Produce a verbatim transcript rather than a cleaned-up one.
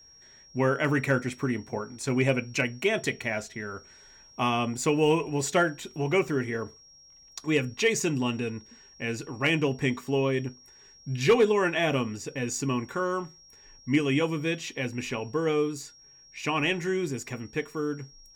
where every character is pretty important. So we have a gigantic cast here. Um, so we'll we'll start. We'll go through it here. We have Jason London as Randall Pink Floyd, Joey Lauren Adams as Simone Kerr, Mila Jovovich as Michelle Burrows, Sean Andrews as Kevin Pickford,